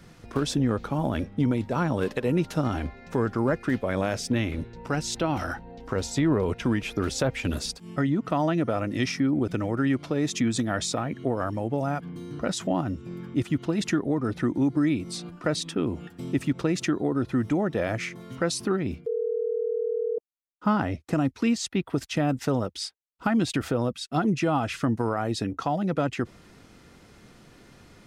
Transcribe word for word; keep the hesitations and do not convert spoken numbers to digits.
The person you are calling, you may dial it at any time. For a directory by last name, press star. Press zero to reach the receptionist. Are you calling about an issue with an order you placed using our site or our mobile app? Press one. If you placed your order through Uber Eats, press two. If you placed your order through DoorDash, press three. Hi, can I please speak with Chad Phillips? Hi, Mister Phillips. I'm Josh from Verizon calling about your...